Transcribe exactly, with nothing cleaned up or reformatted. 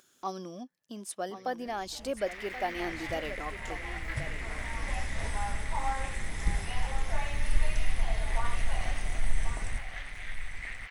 ಅವನು ಇನ್ ಸ್ವಲ್ಪ ದಿನ ಅಷ್ಟೇ ಬದುಕಿರ್ತಾನೆ ಅಂದಿದ್ದಾರೆ ಡಾಕ್ಟ್ರು.